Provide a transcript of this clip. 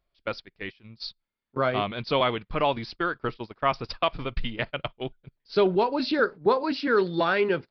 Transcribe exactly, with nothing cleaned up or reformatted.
specifications. Right. Um, and so I would put all these spirit crystals across the top of the piano. So what was your what was your line of